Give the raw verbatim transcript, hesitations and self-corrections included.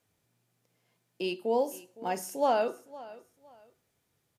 equals my slope